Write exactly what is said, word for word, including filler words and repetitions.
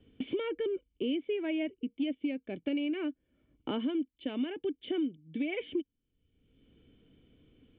अस्माकम् ए C wire इत्यस्य कर्तनेन अहं चमरपुच्छं द्वेष्मि।